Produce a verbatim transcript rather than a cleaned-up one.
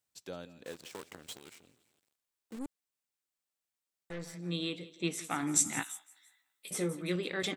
done as a short-term solution. Need these funds now. It's a really urgent